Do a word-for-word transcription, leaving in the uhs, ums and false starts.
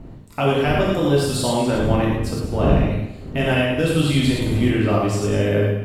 I would have like the list of songs I wanted to play, and I, this was using computers, obviously. I,